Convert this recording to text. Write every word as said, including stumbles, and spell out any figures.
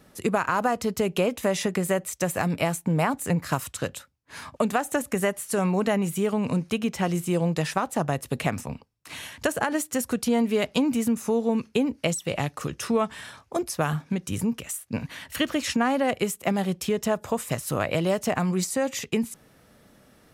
Das überarbeitete Geldwäschegesetz, das am ersten März in Kraft tritt. Und was das Gesetz zur Modernisierung und Digitalisierung der Schwarzarbeitsbekämpfung. Das alles diskutieren wir in diesem Forum in S W R Kultur, und zwar mit diesen Gästen. Friedrich Schneider ist emeritierter Professor. Er lehrte am Research Institute